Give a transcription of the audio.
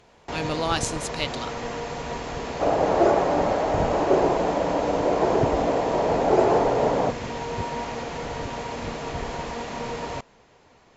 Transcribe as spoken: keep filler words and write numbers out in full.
I'm a licensed peddler.